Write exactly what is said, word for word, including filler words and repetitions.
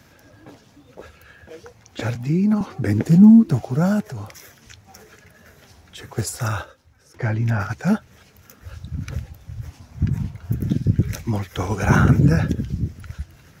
Giardino ben tenuto, curato. C'è questa scalinata molto grande.